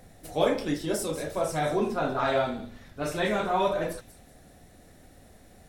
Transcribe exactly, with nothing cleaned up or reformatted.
Freundliches und etwas herunterleiern, das länger dauert als